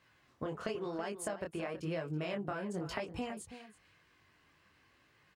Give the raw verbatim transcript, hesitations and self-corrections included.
When Clayton lights up at the idea of man buns and tight pants,